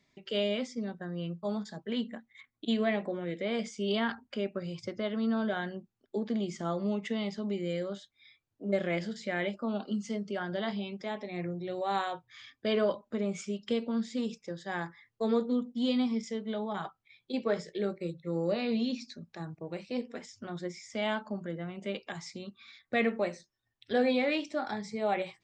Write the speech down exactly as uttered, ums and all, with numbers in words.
qué es, sino también cómo se aplica. Y bueno, como yo te decía, que pues este término lo han utilizado mucho en esos videos de redes sociales como incentivando a la gente a tener un glow up, pero, pero en sí, ¿qué consiste? O sea, ¿cómo tú tienes ese glow up? Y pues lo que yo he visto, tampoco es que pues no sé si sea completamente así, pero pues lo que yo he visto han sido varias